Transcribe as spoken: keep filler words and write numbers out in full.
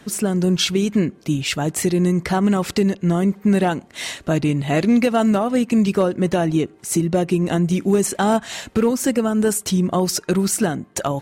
Russland und Schweden. Die Schweizerinnen kamen auf den neunten Rang. Bei den Herren gewann Norwegen die Goldmedaille. Silber ging an die U S A. Bronze gewann das Team aus Russland. Auch